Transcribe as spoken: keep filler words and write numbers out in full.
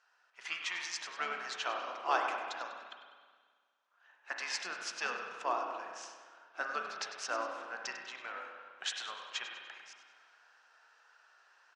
If he chooses to ruin his child, I cannot help it. And he stood still in the fireplace and looked at himself in a dingy mirror which stood on the chimney piece.